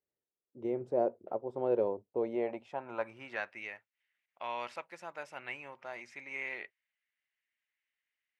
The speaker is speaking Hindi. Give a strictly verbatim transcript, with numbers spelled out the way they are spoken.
गेम से आ आपको समझ रहे हो, तो ये एडिक्शन लग ही जाती है और सबके साथ ऐसा नहीं होता, इसीलिए